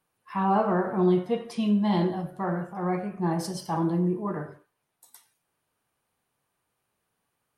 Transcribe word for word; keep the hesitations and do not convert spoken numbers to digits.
However, only fifteen men of birth are recognized as founding the order.